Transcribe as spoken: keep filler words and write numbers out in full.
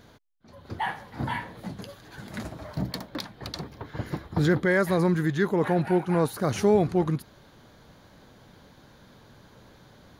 Os G P S nós vamos dividir, colocar um pouco nos nossos cachorros, um pouco